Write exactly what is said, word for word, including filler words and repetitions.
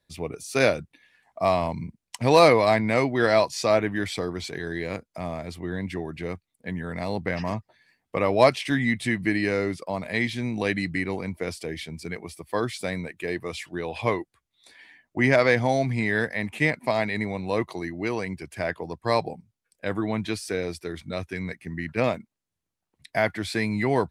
is what it said. Um, hello, I know we're outside of your service area uh, as we're in Georgia and you're in Alabama, but I watched your YouTube videos on Asian lady beetle infestations, and it was the first thing that gave us real hope. We have a home here and can't find anyone locally willing to tackle the problem. Everyone just says there's nothing that can be done. After seeing your